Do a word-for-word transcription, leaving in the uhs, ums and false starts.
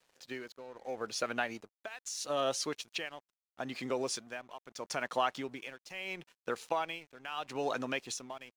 to do is go over to seven ninety The Bets, uh, switch the channel, and you can go listen to them up until ten o'clock. You'll be entertained. They're funny. They're knowledgeable, and they'll make you some money.